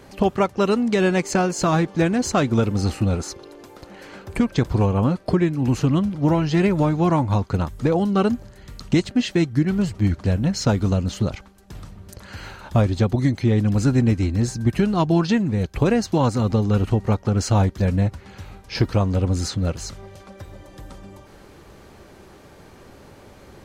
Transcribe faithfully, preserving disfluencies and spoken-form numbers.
toprakların geleneksel sahiplerine saygılarımızı sunarız. Türkçe programı Kulin ulusunun Wurundjeri Woiwurrung halkına ve onların geçmiş ve günümüz büyüklerine saygılarını sunar. Ayrıca bugünkü yayınımızı dinlediğiniz bütün aborjin ve Torres Boğazı adaları toprakları sahiplerine şükranlarımızı sunarız.